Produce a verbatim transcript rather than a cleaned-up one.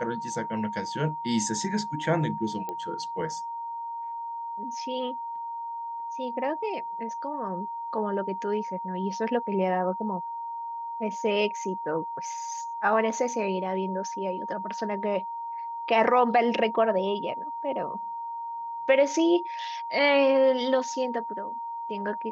Karol G saca una canción y se sigue escuchando incluso mucho después. Sí, sí, creo que es como, como lo que tú dices, ¿no? Y eso es lo que le ha dado como ese éxito. Pues ahora se seguirá viendo si hay otra persona que, que rompa el récord de ella, ¿no? Pero, pero sí, eh, lo siento, pero tengo que